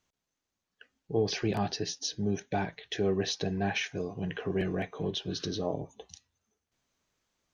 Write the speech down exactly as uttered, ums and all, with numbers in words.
All three artists moved back to Arista Nashville when Career Records was dissolved.